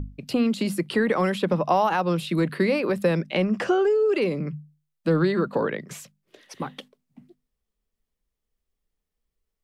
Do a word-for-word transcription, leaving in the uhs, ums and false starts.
eighteen, she secured ownership of all albums she would create with them, including the re-recordings. Smart.